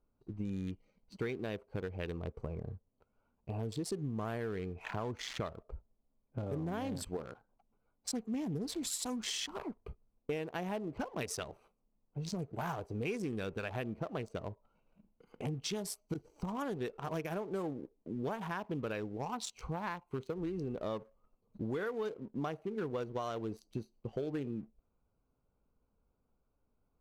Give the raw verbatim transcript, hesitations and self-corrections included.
the straight knife cutter head in my planer, and I was just admiring how sharp oh, the knives man. were. It's like, man, those are so sharp. And I hadn't cut myself. I was just like, wow, it's amazing, though, that I hadn't cut myself. And just the thought of it, I, like, I don't know what happened, but I lost track for some reason of where what my finger was while I was just holding